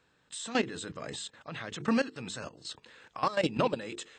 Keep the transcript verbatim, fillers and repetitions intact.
cider's advice on how to promote themselves. I nominate